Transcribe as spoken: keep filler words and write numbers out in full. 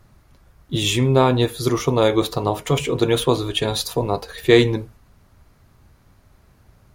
"I zimna, niewzruszona jego stanowczość odniosła zwycięstwo nad chwiejnym."